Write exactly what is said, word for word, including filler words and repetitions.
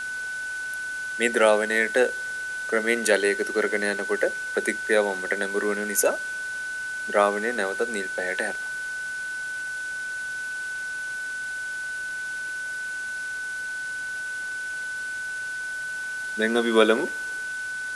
මේ ද්‍රාවණයට ක්‍රමෙන් ජලය එකතු කරගෙන යනකොට ප්‍රතික්‍රියාව වමට නැඹුරු වෙන නිසා ද්‍රාවණය නැවතත් නිල් පැහැයට හැරෙනවා. දැන් අපි බලමු